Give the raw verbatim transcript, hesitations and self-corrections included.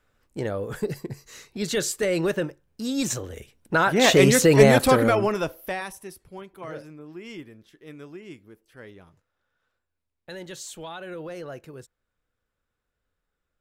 you know, he's just staying with him easily, not yeah, chasing and you're, and after you're talking him. about one of the fastest point guards right. in the league, in, in the league with Trae Young. And then just swatted away like it was